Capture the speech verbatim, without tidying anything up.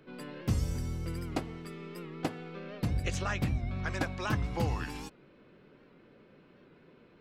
It's like I'm in a black void.